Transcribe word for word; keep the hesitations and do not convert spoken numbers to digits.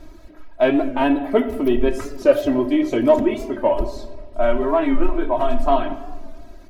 Um, and hopefully this session will do so, not least because uh, we're running a little bit behind time.